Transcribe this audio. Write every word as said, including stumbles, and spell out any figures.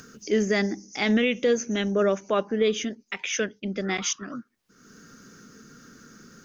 is an emeritus member of Population Action International.